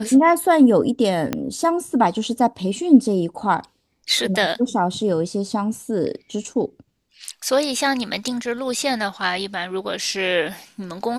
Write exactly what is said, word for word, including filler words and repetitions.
应该算有一点相似吧，就是在培训这一块儿，可能是的。多少是有一些相似之处。所以像你们定制路线的话，一般如果是你们公